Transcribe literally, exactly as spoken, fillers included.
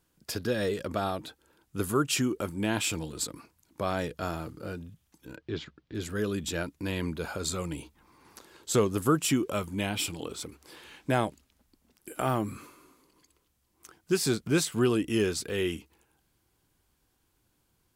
today about the virtue of nationalism by uh, an Israeli gent named Hazony. So the virtue of nationalism. Now, um, this is this really is a